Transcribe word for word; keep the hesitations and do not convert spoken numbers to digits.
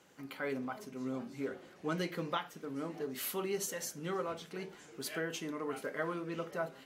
and carry them back to the room here. When they come back to the room, they'll be fully assessed neurologically, respiratory, in other words, their airway will be looked at,